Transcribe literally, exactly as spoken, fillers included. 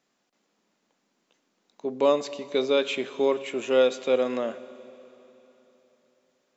кубанский казачий хор чужая сторона